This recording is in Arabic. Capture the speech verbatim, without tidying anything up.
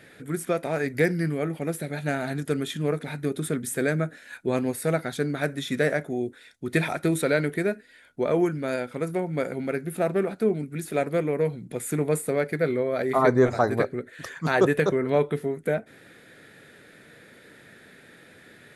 البوليس بقى اتع- اتجنن وقال له خلاص، طب احنا هنفضل ماشيين وراك لحد ما توصل بالسلامه، وهنوصلك عشان ما حدش يضايقك و... وتلحق توصل يعني وكده. واول ما خلاص بقى هم هم راكبين في العربيه لوحدهم، والبوليس في العربيه اللي وراهم، بص له بصه بقى كده اللي هو اي قعد خدمه، انا يضحك بقى. عديتك عديتك بالموقف وبتاع.